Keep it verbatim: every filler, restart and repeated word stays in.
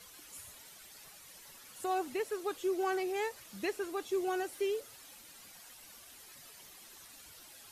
So if this is what you want to hear, this is what you want to see,